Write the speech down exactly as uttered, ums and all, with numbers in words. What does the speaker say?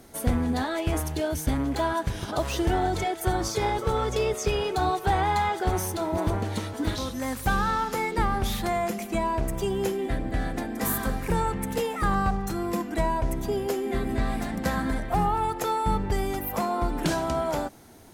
Senna jest piosenka o przyrodzie, co się budzi z zimowego snu. Podlewamy nasze kwiatki, tu stokrotki, a tu bratki. Dbamy o to, by w ogrodzie